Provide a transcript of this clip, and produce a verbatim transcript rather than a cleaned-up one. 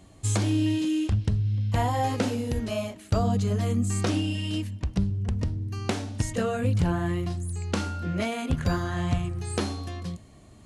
See, have you met Fraudulent Steve? Story times, many crimes.